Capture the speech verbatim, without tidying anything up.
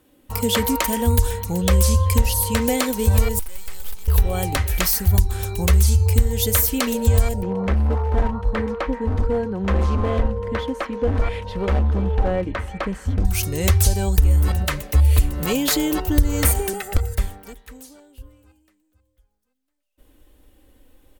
Que j'ai du talent, on me dit que je suis merveilleuse. Je crois le plus souvent, on me dit que je suis mignonne. On ne faut pas me prendre pour une conne, on me dit même que je suis bonne. Je vous raconte pas l'excitation, je n'ai pas d'organe, mais j'ai le plaisir